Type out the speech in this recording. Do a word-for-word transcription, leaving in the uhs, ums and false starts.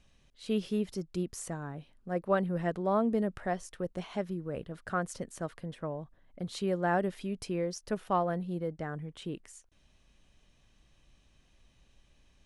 She heaved a deep sigh, like one who had long been oppressed with the heavy weight of constant self-control, and she allowed a few tears to fall unheeded down her cheeks.